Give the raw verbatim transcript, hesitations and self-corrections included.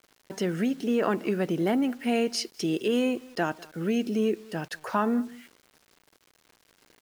Readly und über die Landingpage de punkt readly punkt com